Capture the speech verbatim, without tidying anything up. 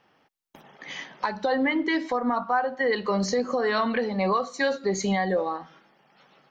Actualmente forma parte del Consejo de Hombres de Negocios de Sinaloa.